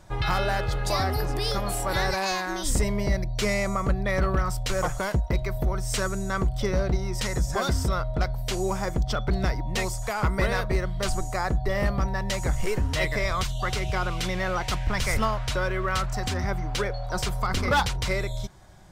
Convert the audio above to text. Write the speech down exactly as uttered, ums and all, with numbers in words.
Holla at your boy, cause I'm coming for that ass. See me in the game, I'm a native round spitter. Okay. A K forty-seven, I'ma kill these haters. Have you slumped like a fool, have you jumping out your boots. I may not be the best, but goddamn, I'm that nigga. Hit a nigga. A K on spray, got a minute like a plank. thirty round tested, have you ripped? That's a five K. Head to keep.